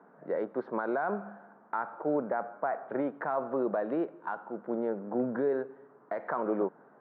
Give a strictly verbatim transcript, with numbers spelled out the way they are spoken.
Iaitu semalam aku dapat recover balik aku punya Google account dulu.